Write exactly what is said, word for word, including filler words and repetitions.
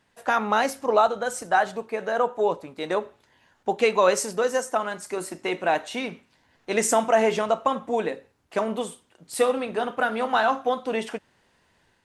ficar mais pro lado da cidade do que do aeroporto, entendeu? Porque igual esses dois restaurantes que eu citei para ti, eles são para a região da Pampulha, que é um dos, se eu não me engano, para mim é o maior ponto turístico